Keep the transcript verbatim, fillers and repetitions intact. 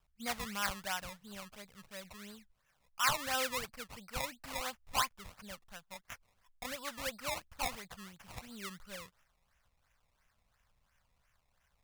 Never mind, daughter, he answered encouragingly. I know that it takes a great deal of practice to make perfect, and it will be a great pleasure to me to see you improve.